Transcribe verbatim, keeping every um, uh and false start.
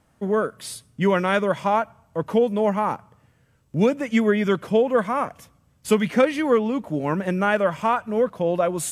works. You are neither hot or cold nor hot. Would that you were either cold or hot. So because you are lukewarm and neither hot nor cold, I will